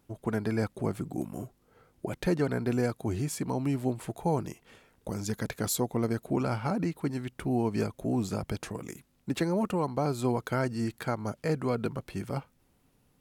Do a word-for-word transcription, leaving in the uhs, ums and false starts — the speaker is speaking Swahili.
kunaendelea kuwa vigumu. Wateja wanaendelea kuhisi maumivu mfukoni, kuanzia katika soko la vyakula hadi kwenye vituo vya kuuza petroli. Ni changamoto ambazo wakaaji kama Edward Mapiva